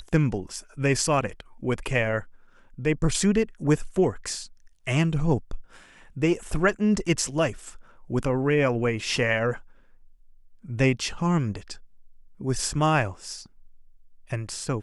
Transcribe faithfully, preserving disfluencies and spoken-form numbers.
thimbles, they sought it with care. They pursued it with forks and hope. They threatened its life with a railway share. They charmed it with smiles and soap.